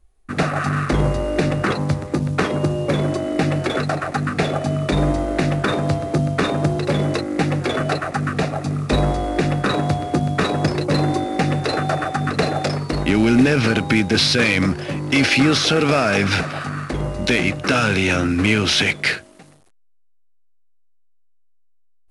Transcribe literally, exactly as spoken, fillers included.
You will never be the same if you survive the Italian music.